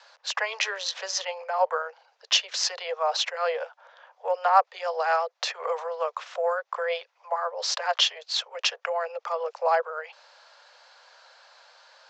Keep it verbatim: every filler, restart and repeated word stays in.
Strangers visiting Melbourne, the chief city of Australia, will not be allowed to overlook four great marble statues which adorn the public library.